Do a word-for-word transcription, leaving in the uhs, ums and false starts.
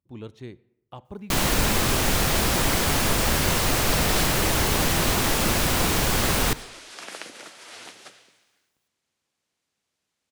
പുലർച്ചെ അപ്രതീക്ഷിത